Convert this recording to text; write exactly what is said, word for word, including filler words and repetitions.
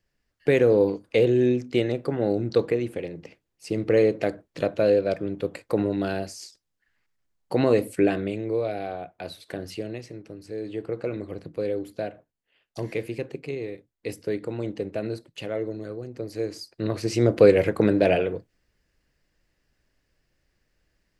pero él tiene como un toque diferente. Siempre ta- trata de darle un toque como más, como de flamenco a, a sus canciones, entonces yo creo que a lo mejor te podría gustar. Aunque fíjate que estoy como intentando escuchar algo nuevo, entonces no sé si me podrías recomendar algo.